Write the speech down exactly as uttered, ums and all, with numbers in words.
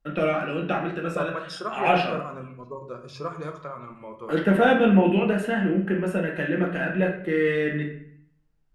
انت لو انت عملت طب مثلا ما تشرح لي اكتر عن عشرة. الموضوع ده، اشرح لي اكتر عن الموضوع انت ده. فاهم الموضوع ده سهل، ممكن مثلا اكلمك اقابلك، آه،